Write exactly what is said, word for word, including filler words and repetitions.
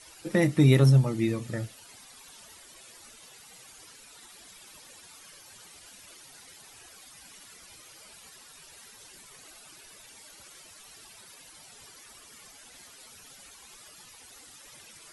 Te despidieron, se me olvidó, creo.